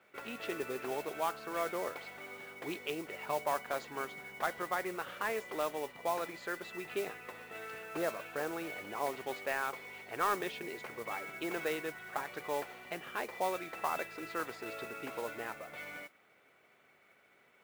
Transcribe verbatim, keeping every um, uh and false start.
each individual that walks through our doors. We aim to help our customers by providing the highest level of quality service we can. We have a friendly and knowledgeable staff, and our mission is to provide innovative, practical, and high-quality products and services to the people of Napa.